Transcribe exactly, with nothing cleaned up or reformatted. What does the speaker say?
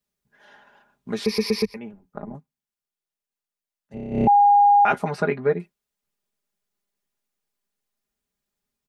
مش يعني فاهمة؟ آآ عارفة مسار إجباري؟